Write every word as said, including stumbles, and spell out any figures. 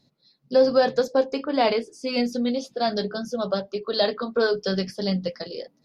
Los huertos particulares siguen suministrando el consumo particular con productos de excelente calidad.